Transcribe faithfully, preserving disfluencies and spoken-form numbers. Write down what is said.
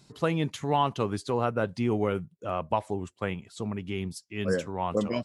playing in Toronto, they still had that deal where uh, Buffalo was playing so many games in oh, yeah. Toronto. When